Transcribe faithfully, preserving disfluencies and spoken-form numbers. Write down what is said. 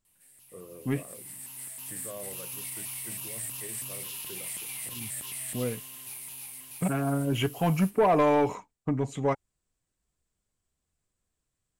Euh, Oui. bah, tu vas, on va dire que tu dois faire ça de la sorte. Ouais. Euh, je prends du poids alors dans ce voyage.